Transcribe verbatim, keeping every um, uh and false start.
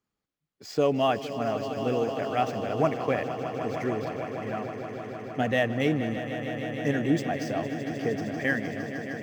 So much when I was little at wrestling that I wanted to quit, because Drew was doing it, you know? My dad made me introduce myself to kids in the parent unit.